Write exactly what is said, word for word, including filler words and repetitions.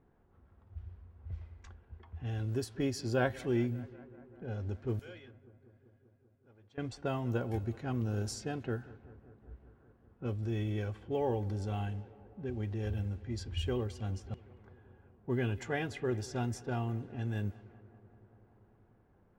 And this piece is actually uh, the pavilion of a gemstone that will become the center of the uh, floral design that we did in the piece of Schiller sunstone. We're going to transfer the sunstone and then